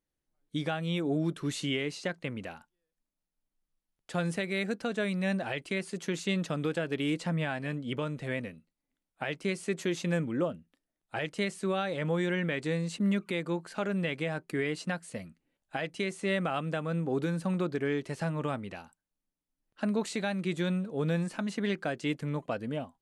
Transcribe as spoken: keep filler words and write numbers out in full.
이 강이 오후 두 시에 시작됩니다. 전 세계에 흩어져 있는 알티에스 출신 전도자들이 참여하는 이번 대회는 알티에스 출신은 물론 알티에스와 엠오유를 맺은 십육 개국 서른네 개 학교의 신학생, 알티에스의 마음 담은 모든 성도들을 대상으로 합니다. 한국 시간 기준 오는 삼십 일까지 등록받으며